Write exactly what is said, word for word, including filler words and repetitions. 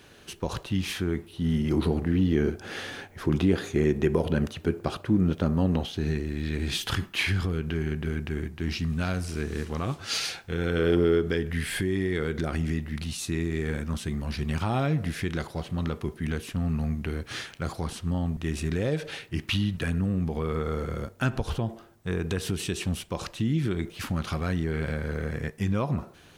Sportif qui aujourd'hui, euh, il faut le dire, qui déborde un petit peu de partout, notamment dans ces structures de, de, de, de gymnase, et voilà, euh, ben, du fait de l'arrivée du lycée d'enseignement général, du fait de l'accroissement de la population, donc de l'accroissement des élèves, et puis d'un nombre euh, important d'associations sportives qui font un travail euh, énorme.